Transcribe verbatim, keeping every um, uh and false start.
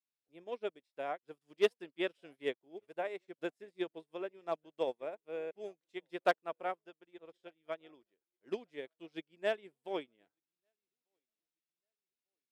Nie może być tak, że w dwudziestym pierwszym wieku wydaje się decyzję o pozwoleniu na budowę w punkcie, gdzie tak naprawdę byli rozstrzeliwani ludzie. Ludzie, którzy ginęli w wojnie.